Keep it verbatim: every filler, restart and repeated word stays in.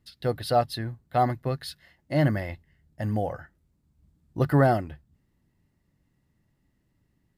tokusatsu, comic books, anime, and more. Look around.